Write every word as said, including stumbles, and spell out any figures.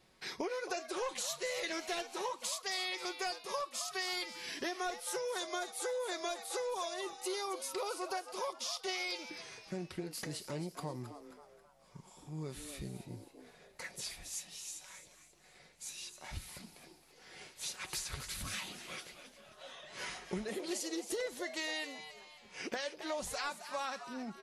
Und unter Druck stehen, unter Druck stehen, unter Druck stehen. Immer zu, immer zu, immer zu, orientierungslos unter Druck stehen. Dann plötzlich ankommen, Ruhe finden, ganz für sich sein, sich öffnen, sich absolut frei machen. Und endlich in die Tiefe gehen, endlos abwarten.